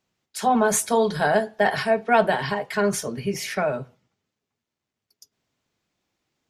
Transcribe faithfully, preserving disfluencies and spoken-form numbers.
Thomas told her that her brother had cancelled his show.